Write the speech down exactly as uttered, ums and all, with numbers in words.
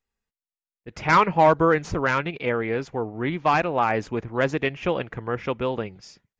The town harbor and surrounding areas were revitalized with residential and commercial buildings.